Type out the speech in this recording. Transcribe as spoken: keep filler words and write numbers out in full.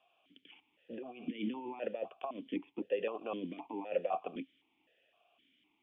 They know a lot about the politics, but they don't know a lot about the